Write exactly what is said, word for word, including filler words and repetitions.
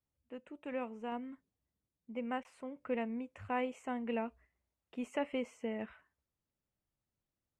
De toutes leurs âmes, des maçons que la mitraille cingla, qui s'affaissèrent.